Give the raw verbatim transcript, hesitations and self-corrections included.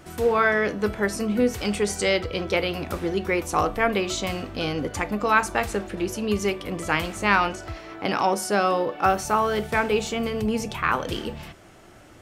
For the person who's interested in getting a really great solid foundation in the technical aspects of producing music and designing sounds, and also a solid foundation in musicality.